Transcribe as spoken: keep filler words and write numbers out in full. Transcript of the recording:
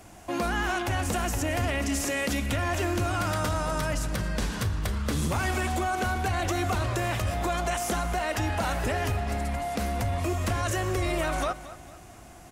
Mata essa sede, sede que é de nós. Vai ver quando a bad bater, quando essa bad bater, traz a minha voz.